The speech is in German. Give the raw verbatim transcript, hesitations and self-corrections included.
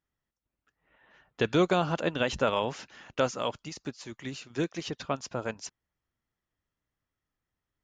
Der Bürger hat ein Recht darauf, dass auch diesbezüglich wirkliche Transparenz